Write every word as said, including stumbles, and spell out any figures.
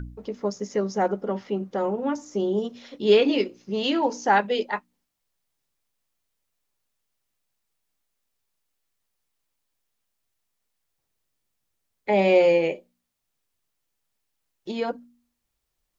que fosse ser usado para um fim tão assim. E ele viu, sabe? a- é, e eu